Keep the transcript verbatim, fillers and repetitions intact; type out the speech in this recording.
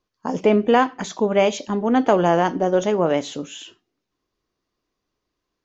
El temple es cobreix amb una teulada de dos aiguavessos.